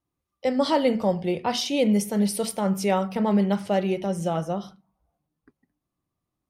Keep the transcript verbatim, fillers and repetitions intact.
Imma ħalli nkompli għax jien nista' nissostanzja kemm għamilna affarijiet għaż-żgħażagħ.